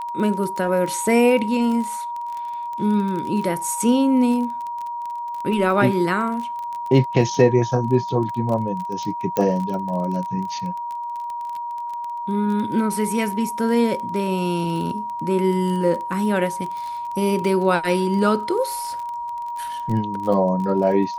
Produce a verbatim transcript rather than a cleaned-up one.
Me gusta ver series, mm, ir al cine, ir a ¿Y, bailar. y qué series has visto últimamente así que te hayan llamado la atención? Mm, no sé si has visto de, de, del, ay, ahora sé, eh, de White Lotus. Mm, no, no la he visto.